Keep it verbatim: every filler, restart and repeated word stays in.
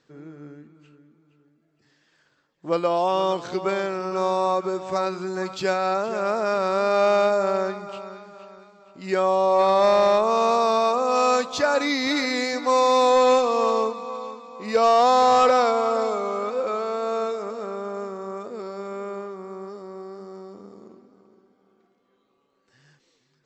ولا أخبرنا بفضلك يا كريم يا رب